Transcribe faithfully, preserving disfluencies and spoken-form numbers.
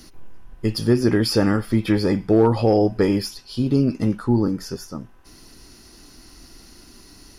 Its visitor center features a borehole-based heating and cooling system.